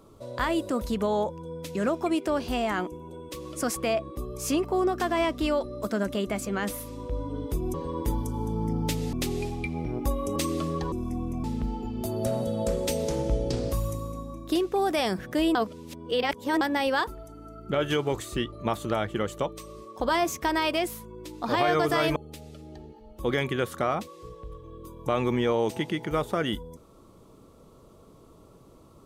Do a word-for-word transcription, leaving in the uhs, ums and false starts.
愛と希望、喜びと平安、そして信仰の輝きをお届けいたします。金宝殿福音のイラキョン案内はラジオ牧師増田博史と小林かなえです。おはようございます。お元気ですか？番組をお聞きくださり